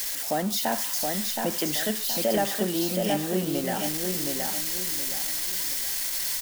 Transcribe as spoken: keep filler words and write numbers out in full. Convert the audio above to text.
Freundschaft, Freundschaft mit dem Schriftstellerkollegen Henry Miller.